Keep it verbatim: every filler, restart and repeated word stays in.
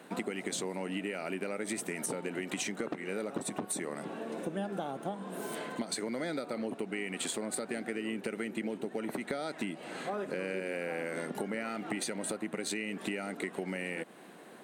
di quelli che sono gli ideali della Resistenza del venticinque aprile della Costituzione. Com'è andata? Ma secondo me è andata molto bene, ci sono stati anche degli interventi molto qualificati, eh, come A M P I siamo stati presenti anche come